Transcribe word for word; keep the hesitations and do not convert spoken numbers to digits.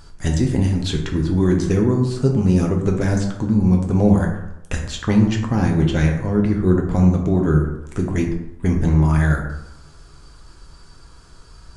As if in answer to his words, there rose suddenly out of the vast gloom of the moor that strange cry which I had already heard upon the border of the great Grimpen Mire.